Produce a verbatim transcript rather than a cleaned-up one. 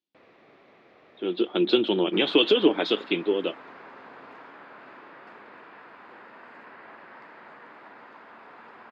就是这很郑重的话，你要说这种还是挺多的。